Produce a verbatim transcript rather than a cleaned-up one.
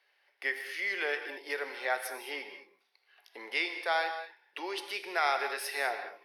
Gefühle in ihrem Herzen hegen. Im Gegenteil, durch die Gnade des Herrn